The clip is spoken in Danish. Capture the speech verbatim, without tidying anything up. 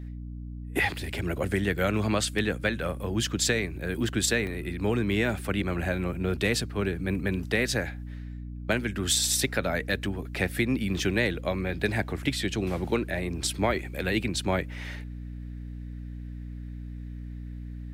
Ja, det kan man da godt vælge at gøre. Nu har man også valgt, valgt at udskyde sagen, uh, udskyde sagen et måned mere, fordi man vil have noget, noget data på det. Men, men data, hvordan vil du sikre dig, at du kan finde i en journal, om uh, den her konfliktsituation var på grund af en smøg, eller ikke en smøg?